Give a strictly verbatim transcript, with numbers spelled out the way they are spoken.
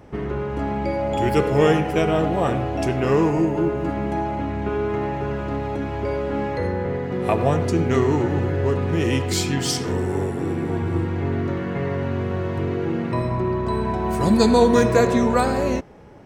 To the point that I want to know. I want to know what makes you so. From the moment that you rise